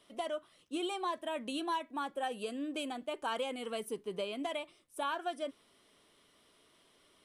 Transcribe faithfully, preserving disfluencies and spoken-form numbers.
ಇದ್ದರು. ಇಲ್ಲಿ ಮಾತ್ರ ಡಿಮಾರ್ಟ್ ಮಾತ್ರ ಎಂದಿನಂತೆ ಕಾರ್ಯನಿರ್ವಹಿಸುತ್ತಿದೆ ಎಂದರೆ ಸಾರ್ವಜನಿಕ